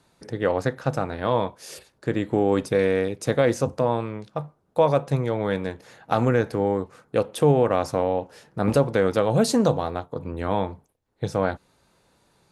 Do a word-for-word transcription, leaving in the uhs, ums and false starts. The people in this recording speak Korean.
되게 어색하잖아요. 그리고 이제 제가 있었던 학과 같은 경우에는 아무래도 여초라서 남자보다 여자가 훨씬 더 많았거든요. 그래서